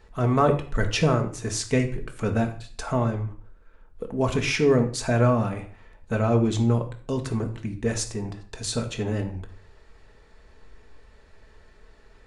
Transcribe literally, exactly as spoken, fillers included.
I might perchance escape it for that time, but what assurance had I that I was not ultimately destined to such an end?